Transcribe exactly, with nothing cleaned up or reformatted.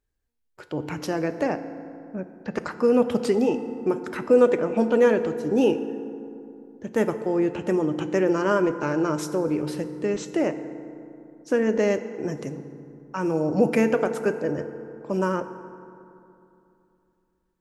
と立ち上げて、だって架空の土地に、まあ、架空のっていうか本当にある土地に例えばこういう建物を建てるならみたいなストーリーを設定して、それでなんていうのあの模型とか作ってね、こんな